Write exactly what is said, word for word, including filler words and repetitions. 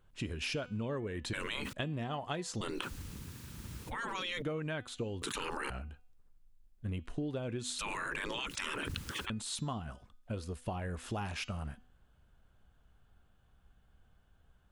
She has shut Norway to me, and now Iceland. Where will you go next, old comrade? And he pulled out his sword and looked at it, and smiled as the fire flashed on it.